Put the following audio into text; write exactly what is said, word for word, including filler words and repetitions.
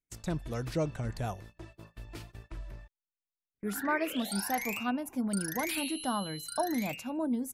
Templar drug cartel. Your smartest, most insightful comments can win you one hundred dollars only at Tomo News.